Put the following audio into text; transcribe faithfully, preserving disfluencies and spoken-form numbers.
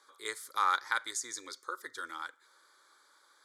if uh, Happiest Season was perfect or not.